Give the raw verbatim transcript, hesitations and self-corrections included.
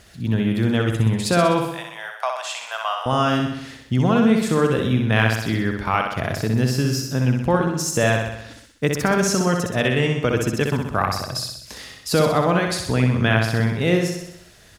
you know, you're doing everything yourself and you're publishing them online, you want to make sure that you master your podcast. And this is an important step. It's kind of similar to editing, but it's a different process. So I want to explain what mastering is.